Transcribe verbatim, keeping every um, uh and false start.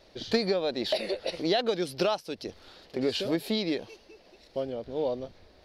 Ты говоришь. Я говорю здравствуйте. Ты говоришь в эфире. Понятно, ну ладно.